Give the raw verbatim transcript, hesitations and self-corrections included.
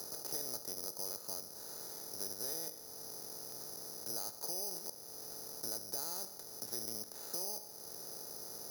כן מתאים לכל אחד. וזה לעקוב, לדעת ולמצוא